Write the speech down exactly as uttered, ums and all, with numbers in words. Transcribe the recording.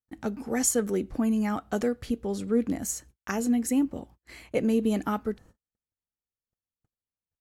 aggressively pointing out other people's rudeness as an example. It may be an opportunity.